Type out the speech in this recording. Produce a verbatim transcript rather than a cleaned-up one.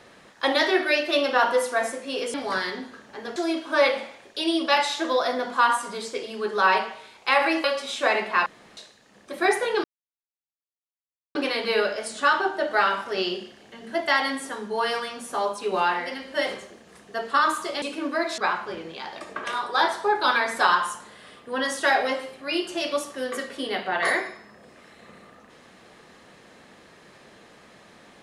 Another great thing about this recipe is one, and actually put any vegetable in the pasta dish that you would like, everything to shredded cabbage. The first thing I'm going to do is chop up the broccoli and put that in some boiling salty water. I'm going to put the pasta in. You can virtually broccoli in the other. Now let's work on our sauce. You want to start with three tablespoons of peanut butter.